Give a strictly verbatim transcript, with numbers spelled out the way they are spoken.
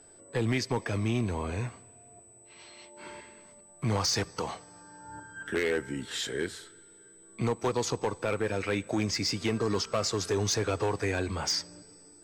El mismo camino, ¿eh? No acepto. ¿Qué dices? No puedo soportar ver al rey Quincy siguiendo los pasos de un segador de almas.